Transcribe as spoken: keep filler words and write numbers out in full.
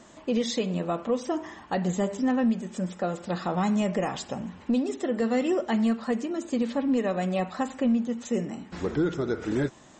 и решение вопроса обязательного медицинского страхования граждан. Министр говорил о необходимости реформирования абхазской медицины. Во-первых, надо принять